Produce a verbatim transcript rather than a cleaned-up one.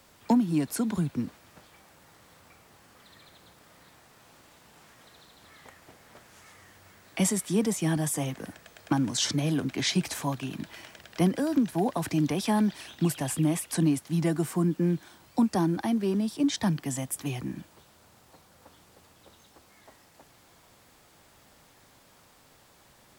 um hier zu brüten. Es ist jedes Jahr dasselbe. Man muss schnell und geschickt vorgehen. Denn irgendwo auf den Dächern muss das Nest zunächst wiedergefunden und dann ein wenig instand gesetzt werden.